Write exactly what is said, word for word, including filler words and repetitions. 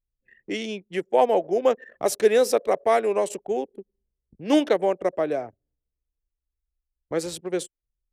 E, de forma alguma, as crianças atrapalham o nosso culto, nunca vão atrapalhar. Mas as professoras